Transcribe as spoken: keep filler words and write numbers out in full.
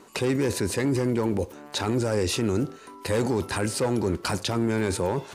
케이비에스 생생정보 장사의 신은 대구 달성군 가창면에서